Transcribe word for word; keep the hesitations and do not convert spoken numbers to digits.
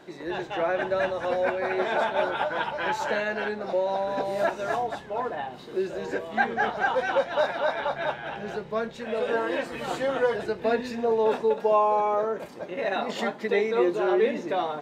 They're just driving down the hallways, just they're standing in the mall. Yeah, they're all smart asses. There's, there's a few. There's a bunch in the. There's a bunch in the local bar. Yeah, you shoot Canadians are easy.